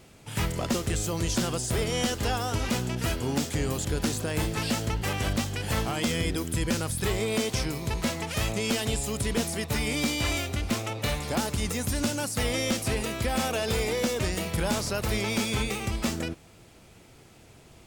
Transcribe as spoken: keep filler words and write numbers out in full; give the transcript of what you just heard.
Потоки солнечного света, у киоска ты стоишь, а я иду к тебе навстречу, и я несу тебе цветы, как единственной на свете королеве красоты.